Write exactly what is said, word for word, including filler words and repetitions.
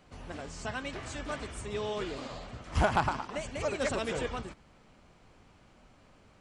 なんかしゃがみ中パンチ強いよねレレミのしゃがみ中パンチ